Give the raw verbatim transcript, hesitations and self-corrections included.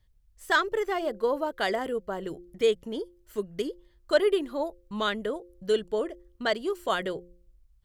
సాంప్రదాయ గోవా కళారూపాలు దేఖ్ని, ఫుగ్డి, కొరిడిన్హో, మాండో, దుల్పోడ్ మరియు ఫాడో.